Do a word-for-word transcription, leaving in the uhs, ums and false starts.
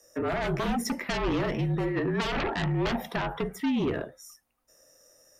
against a career in the law and left after three years.